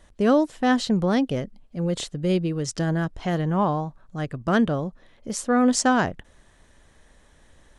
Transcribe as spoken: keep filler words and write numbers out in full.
The old-fashioned blanket, in which the baby was done up head and all, like a bundle, is thrown aside.